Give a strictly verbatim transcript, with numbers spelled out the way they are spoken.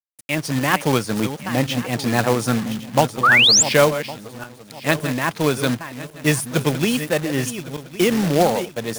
Antinatalism, we've mentioned antinatalism multiple times on the show. Antinatalism is the belief that it is immoral, that it is